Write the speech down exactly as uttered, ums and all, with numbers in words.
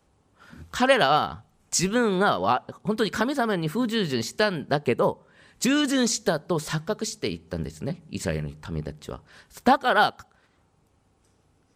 彼らは自分が本当に神様に不従順したんだけど、従順したと錯覚していったんですね、イスラエルの民たちは。だから